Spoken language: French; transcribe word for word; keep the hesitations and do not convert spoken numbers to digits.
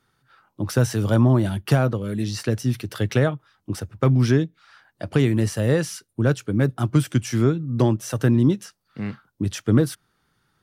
Donc ça, c'est vraiment, il y a un cadre législatif qui est très clair, donc ça ne peut pas bouger. Et après, il y a une S A S où là, tu peux mettre un peu ce que tu veux dans certaines limites, mmh. mais tu peux mettre